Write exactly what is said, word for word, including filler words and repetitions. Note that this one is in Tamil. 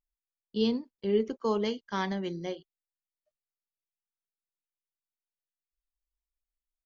என் எழுதுகோலைக் காணவில்லை.